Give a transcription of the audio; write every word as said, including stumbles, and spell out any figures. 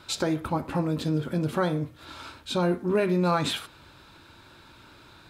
stayed quite prominent in the, in the frame. So really nice.